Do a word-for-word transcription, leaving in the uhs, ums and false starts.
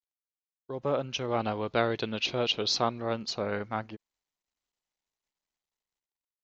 Robert and Joanna were buried in the church of San Lorenzo Maggiore.